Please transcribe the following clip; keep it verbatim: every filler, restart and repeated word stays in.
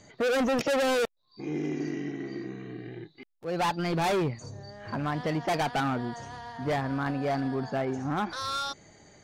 कोई बात नहीं भाई, हनुमान चालीसा गाता हूँ अभी। जय हनुमान ज्ञान गुण साई। हाँ